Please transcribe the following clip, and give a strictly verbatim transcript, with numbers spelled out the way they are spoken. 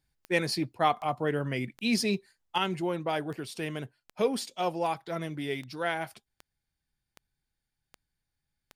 Fantasy Prop Operator Made Easy. I'm joined by Richard Stayman, host of Locked On N B A Draft.